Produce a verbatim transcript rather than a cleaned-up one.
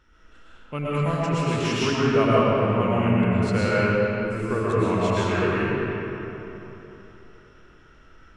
Unconsciously shrieked up in one moment and said, with throat launched in